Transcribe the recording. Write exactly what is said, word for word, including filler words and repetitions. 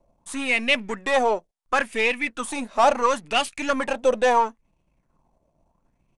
ਤੁਸੀਂ ਇੰਨੇ ਬੁੱਢੇ ਹੋ ਪਰ ਫੇਰ ਵੀ ਤੁਸੀਂ ਹਰ ਰੋਜ਼ ਦਸ ਕਿਲੋਮੀਟਰ ਤੁਰਦੇ ਹੋ।